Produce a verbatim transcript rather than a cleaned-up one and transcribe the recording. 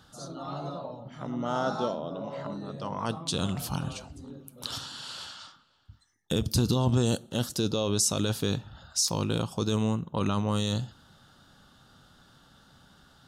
محمد و آل محمد عجل فرجهم. ابتدا به اقتدا به سلف صالح خودمون، علمای